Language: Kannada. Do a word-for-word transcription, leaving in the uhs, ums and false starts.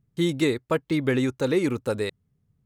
ಹೀಗೆ ಪಟ್ಟಿ ಬೆಳೆಯುತ್ತಲೇ ಇರುತ್ತದೆ.